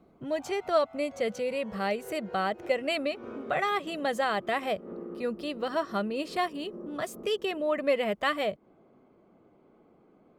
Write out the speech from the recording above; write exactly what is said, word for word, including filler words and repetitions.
मुझे तो अपने चचेरे भाई से बात करने में बड़ा ही मज़ा आता है, क्योंकि वह हमेशा ही मस्ती के मूड में रहता है।